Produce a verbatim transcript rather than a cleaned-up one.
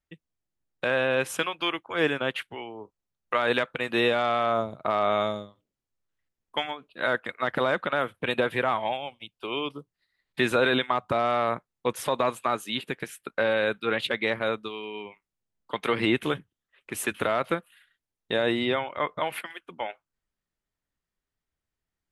é, sendo duro com ele, né? Tipo, pra ele aprender a, a como é, naquela época, né? Aprender a virar homem e tudo. Fizeram ele matar outros soldados nazistas que, é, durante a guerra do contra o Hitler, que se trata. E aí é um, é um é um filme muito bom.